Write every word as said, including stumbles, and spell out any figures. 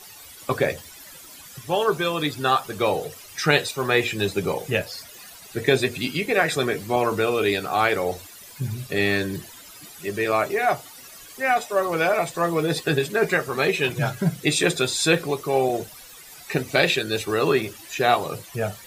Okay. Vulnerability is not the goal. Transformation is the goal. Yes. Because if you, you can actually make vulnerability an idol, mm-hmm. and you'd be like, yeah, yeah, I struggle with that. I struggle with this. There's no transformation. Yeah. It's just a cyclical confession that's really shallow. Yeah.